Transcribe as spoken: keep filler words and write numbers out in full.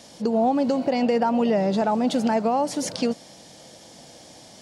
do homem, do empreender da mulher. Geralmente os negócios que